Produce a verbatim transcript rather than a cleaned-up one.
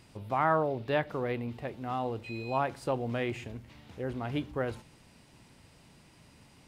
A viral decorating technology like sublimation. There's my heat press.